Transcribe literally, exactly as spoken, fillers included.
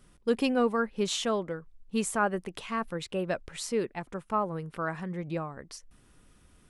Looking over his shoulder, he saw that the Kaffirs gave up pursuit after following for a hundred yards.